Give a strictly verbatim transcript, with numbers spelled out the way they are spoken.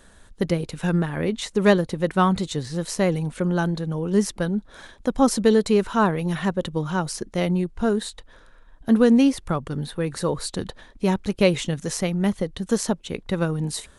The date of her marriage, the relative advantages of sailing from London or Lisbon, the possibility of hiring a habitable house at their new post, and when these problems were exhausted, the application of the same method to the subject of Owen's